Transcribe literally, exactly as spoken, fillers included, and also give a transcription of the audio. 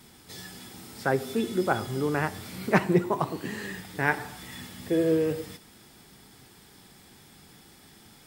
ไซฟิหรือเปล่าไม่รู้นะฮะอ่านไม่ออกนะฮะคือ